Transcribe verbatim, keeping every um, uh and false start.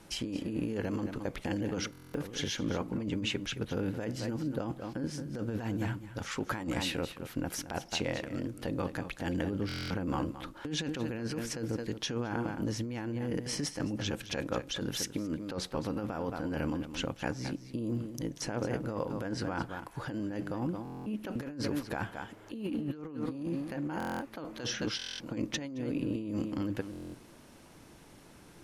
i remontu kapitalnego szkoły. W przyszłym roku będziemy się przygotowywać znów do zdobywania, do szukania środków na wsparcie tego kapitalnego dużego remontu. Rzecz o Gręzówce dotyczyła zmiany systemu grzewczego. Przede wszystkim to spowodowało ten remont przy okazji i całego węzła kuchennego i to Gręzówka. I drugi temat to też już w kończeniu i